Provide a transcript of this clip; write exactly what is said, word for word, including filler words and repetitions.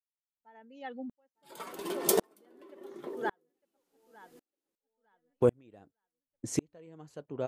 para mí algún puesto Pues mira, sí estaría más saturado